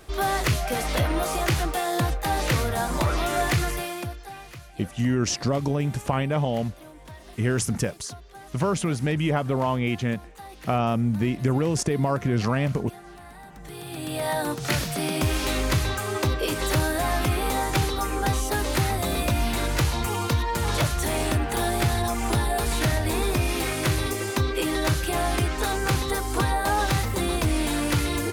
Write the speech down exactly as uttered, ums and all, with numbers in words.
If you're struggling to find a home, here's some tips. The first one is maybe you have the wrong agent. Um, the, the real estate market is rampant with